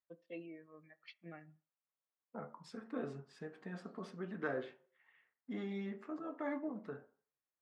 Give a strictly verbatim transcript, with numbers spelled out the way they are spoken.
conseguir vou me acostumando. Ah, com certeza, sempre tem essa possibilidade. E fazer uma pergunta.